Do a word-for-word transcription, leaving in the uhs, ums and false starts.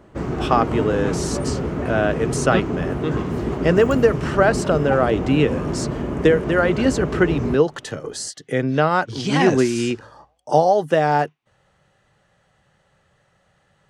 populist uh, incitement. Mm-hmm. And then when they're pressed on their ideas, their their ideas are pretty milquetoast and not yes. really all that